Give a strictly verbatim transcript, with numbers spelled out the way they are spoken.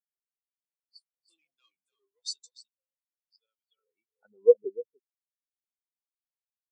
and the Rossiter